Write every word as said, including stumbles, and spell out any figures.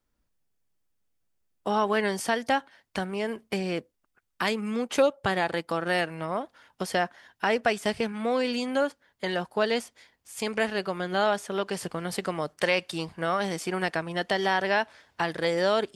Oh, bueno, en Salta también eh, hay mucho para recorrer, ¿no? O sea, hay paisajes muy lindos en los cuales siempre es recomendado hacer lo que se conoce como trekking, ¿no? Es decir, una caminata larga alrededor